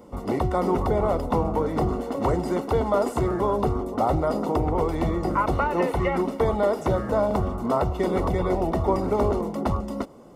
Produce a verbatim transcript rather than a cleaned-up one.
Mekalopera Tomboy, Wenzepe Masengo, Bana Kongoy, Nofilupena Diata, Makelekele Mukondo.